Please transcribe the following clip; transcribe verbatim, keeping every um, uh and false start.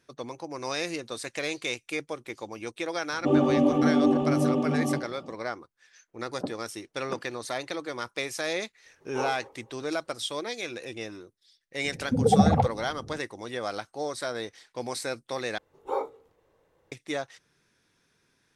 lo toman como no es y entonces creen que es que porque como yo quiero ganar, me voy a encontrar el otro para hacerlo perder y sacarlo del programa. Una cuestión así. Pero lo que no saben que lo que más pesa es la actitud de la persona en el, en el, en el transcurso del programa, pues de cómo llevar las cosas, de cómo ser tolerante